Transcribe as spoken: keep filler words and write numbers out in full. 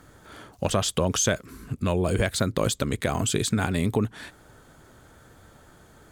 osasto, onko se nolla yhdeksäntoista, mikä on siis nämä niin kuin